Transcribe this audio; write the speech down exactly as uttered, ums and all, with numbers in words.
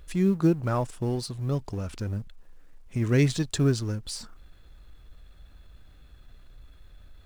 few good mouthfuls of milk left in it. He raised it to his lips.